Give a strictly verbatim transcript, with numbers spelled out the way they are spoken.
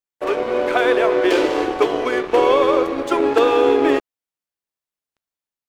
分开两边，都为梦中的